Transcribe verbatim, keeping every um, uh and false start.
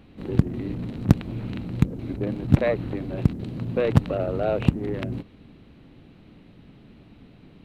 We've been attacked in effect by Laotian